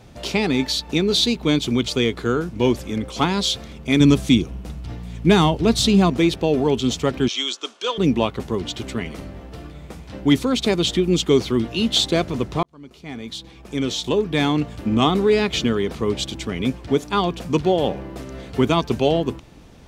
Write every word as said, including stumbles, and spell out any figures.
mechanics in the sequence in which they occur, both in class and in the field. Now, let's see how Baseball World's instructors use the building block approach to training. We first have the students go through each step of the proper mechanics in a slowed-down, non-reactionary approach to training without the ball. Without the ball, the